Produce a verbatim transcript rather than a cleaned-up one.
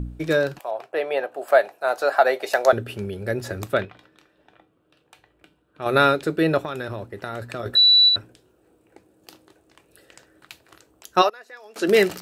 一个哦背面的部分，那这是它的一个相关的品名跟成分。好，那这边的话呢，哈，给大家看一看。好，那现在王子面